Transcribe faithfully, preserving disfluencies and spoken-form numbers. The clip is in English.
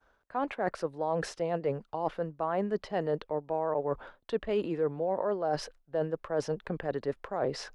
Contracts of long standing often bind the tenant or borrower to pay either more or less than the present competitive price.